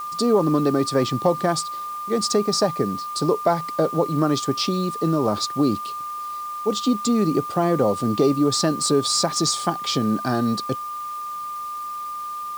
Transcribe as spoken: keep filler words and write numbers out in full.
Do on the Monday Motivation Podcast, we're going to take a second to look back at what you managed to achieve in the last week. What did you do that you're proud of and gave you a sense of satisfaction and a